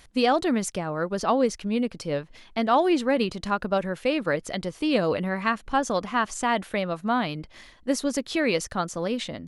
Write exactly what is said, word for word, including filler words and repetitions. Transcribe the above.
The elder Miss Gower was always communicative, and always ready to talk about her favorites and to Theo in her half-puzzled, half-sad frame of mind. This was a curious consolation.